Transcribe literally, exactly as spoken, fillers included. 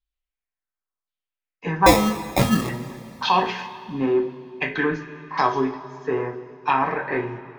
Efallai un corff neb eglwys cafwyd sef ar ei